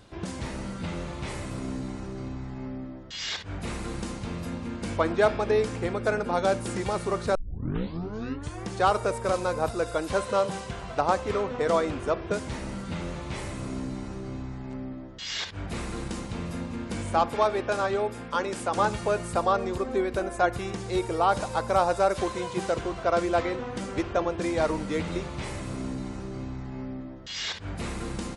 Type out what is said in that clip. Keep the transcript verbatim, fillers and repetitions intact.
पंजाबमध्ये खेमकरण भागात सीमा सुरक्षा चार तस्करांना घातलं कंठस्नान, दहा किलो हेरोईन जप्त। सातवा वेतन आयोग आणि समान पद समान निवृत्ती वेतनसाठी एक लाख अकरा हजार कोटींची तरतूद करावी लागेल, वित्त मंत्री अरुण जेटली।